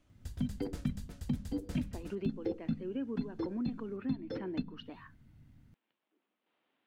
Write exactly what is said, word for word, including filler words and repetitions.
Ez da irudi polita zeure burua komuneko lurrean etzanda ikustea.